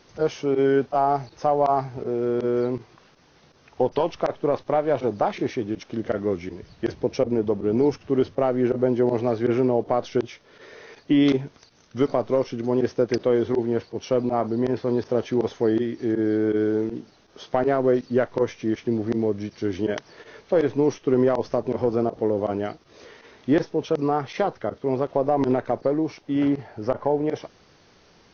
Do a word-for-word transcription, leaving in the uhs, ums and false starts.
też ta cała otoczka, która sprawia, że da się siedzieć kilka godzin. Jest potrzebny dobry nóż, który sprawi, że będzie można zwierzynę opatrzyć i wypatroszyć, bo niestety to jest również potrzebne, aby mięso nie straciło swojej yy, wspaniałej jakości, jeśli mówimy o dziczyźnie. To jest nóż, którym ja ostatnio chodzę na polowania. Jest potrzebna siatka, którą zakładamy na kapelusz i za kołnierz,